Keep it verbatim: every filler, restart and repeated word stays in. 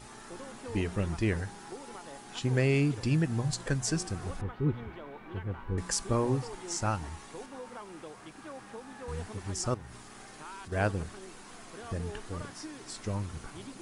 be a frontier, she may deem it most consistent with her future to have her exposed side of the southern rather than towards stronger power.